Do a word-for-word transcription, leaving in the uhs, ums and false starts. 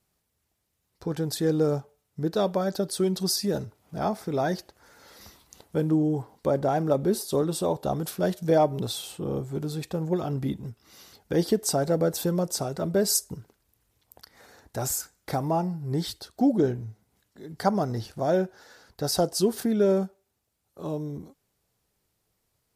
potenzielle Mitarbeiter zu interessieren. Ja, vielleicht, wenn du bei Daimler bist, solltest du auch damit vielleicht werben. Das äh, würde sich dann wohl anbieten. Welche Zeitarbeitsfirma zahlt am besten? Das kann man nicht googeln. Kann man nicht, weil das hat so viele ähm,